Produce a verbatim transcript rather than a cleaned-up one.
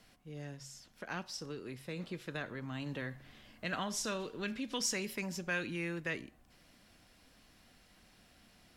Yes, for, absolutely. Thank you for that reminder. And also, when people say things about you that